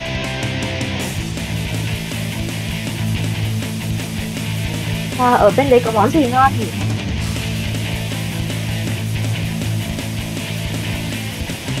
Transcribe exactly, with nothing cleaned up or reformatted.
À, ở bên đấy có món gì ngon nhỉ?